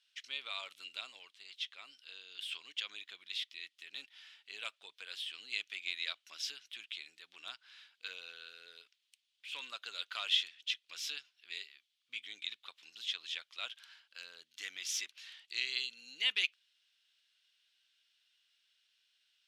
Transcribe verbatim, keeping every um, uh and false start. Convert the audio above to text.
ve ardından ortaya çıkan e, sonuç Amerika Birleşik Devletleri'nin e, Rakka operasyonunu Y P G'li yapması, Türkiye'nin de buna e, sonuna kadar karşı çıkması ve bir gün gelip kapımızı çalacaklar e, demesi. E, ne bek